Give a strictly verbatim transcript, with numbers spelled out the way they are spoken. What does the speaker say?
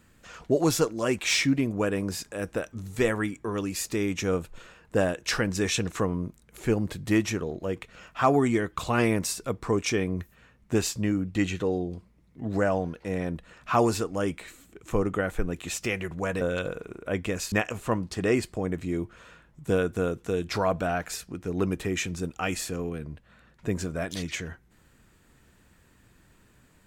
What was it like shooting weddings at that very early stage of that transition from film to digital? Like, how were your clients approaching this new digital realm, and how was it like photographing like your standard wedding? Uh, I guess from today's point of view, the, the, the drawbacks with the limitations in I S O and things of that nature.